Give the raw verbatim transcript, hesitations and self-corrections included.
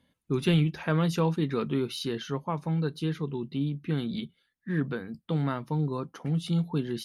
有鉴于台湾消费者对写实画风的接受度低，并以日本动漫风格重新绘制